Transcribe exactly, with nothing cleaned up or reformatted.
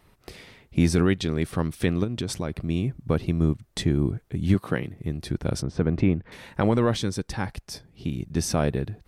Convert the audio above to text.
He's originally from Finland, just like me, but he moved to Ukraine in two thousand seventeen. And when the Russians attacked, he decided